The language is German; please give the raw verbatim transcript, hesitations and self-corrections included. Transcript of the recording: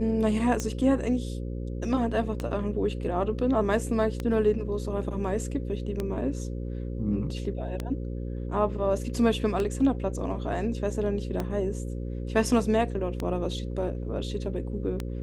Naja, also ich gehe halt eigentlich immer halt einfach dahin, wo ich gerade bin. Am meisten mag ich Dönerläden, wo es auch einfach Mais gibt, weil ich liebe Mais und Mhm. ich liebe Ayran. Aber es gibt zum Beispiel am Alexanderplatz auch noch einen. Ich weiß ja dann nicht, wie der heißt. Ich weiß nur, dass Merkel dort war, aber was steht bei, was steht da bei Google?